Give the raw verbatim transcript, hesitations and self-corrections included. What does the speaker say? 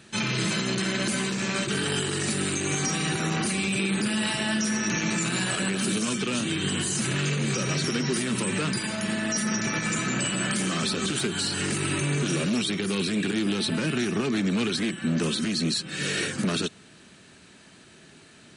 Questa è un'altra tarasca nem podien faltar. Massachusetts. La música dels increïbles Berry, Robin i Morris Gibb, dels Bee Gees. Massachusetts.